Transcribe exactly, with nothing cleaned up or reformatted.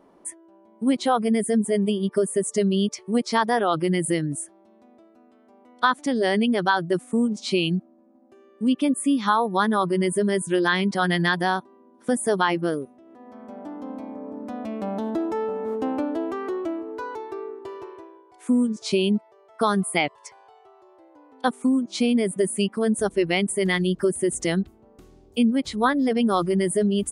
Which organisms in the ecosystem eat which other organisms? After learning about the food chain, we can see how one organism is reliant on another for survival. Food chain concept. A food chain is the sequence of events in an ecosystem in which one living organism eats